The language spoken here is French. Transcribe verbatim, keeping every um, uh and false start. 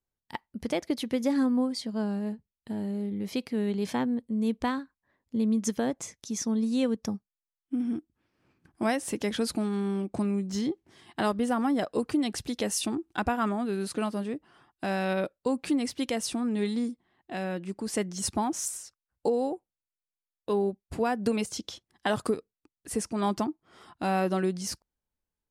peut-être que tu peux dire un mot sur euh, euh, le fait que les femmes n'aient pas les mitzvot qui sont liés au temps. Mmh. Ouais, c'est quelque chose qu'on, qu'on nous dit. Alors bizarrement, il n'y a aucune explication, apparemment, de, de ce que j'ai entendu, euh, aucune explication ne lie euh, du coup cette dispense au, au poids domestique. Alors que c'est ce qu'on entend euh, dans le discours